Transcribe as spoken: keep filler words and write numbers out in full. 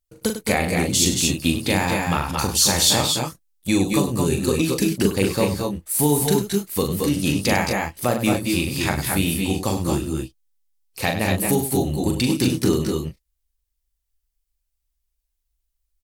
tất cả những sự kiện diễn ra mà không sai sót. Dù con người có ý thức được hay không, vô thức vẫn cứ diễn ra và điều khiển hành vi của con người. Khả năng vô cùng của trí tưởng tượng